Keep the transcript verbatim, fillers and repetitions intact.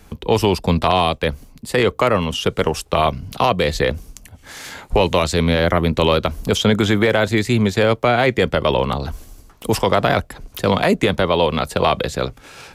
osuuskunta-aate, se ei ole kadonnut, se perustaa A B C-huoltoasemia ja ravintoloita, jossa nykyisin viedään siis ihmisiä jopa äitienpäivälounalle. Uskokaa tai älkää. Siellä on äitienpäivälounaat siellä A B C:llä.